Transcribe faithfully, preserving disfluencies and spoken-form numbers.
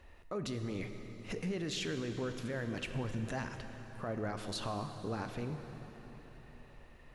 "Oh dear me, it is surely worth very much more than that," cried Raffles Haw, laughing.